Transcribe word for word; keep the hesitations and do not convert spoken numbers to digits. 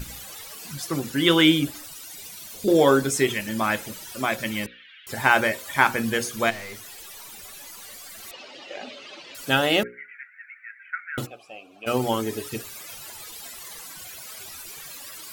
just a really poor decision, in my in my opinion, to have it happen this way. Yeah. Now I am kept saying no longer than fifty.